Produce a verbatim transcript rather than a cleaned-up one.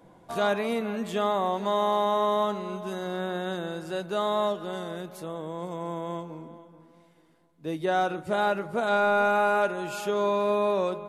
آخر اینجا مانده ز داغ تو، دگر پر پر شد